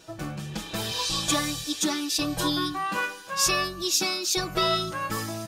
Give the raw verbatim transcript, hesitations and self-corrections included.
转一转身体，伸一伸手臂，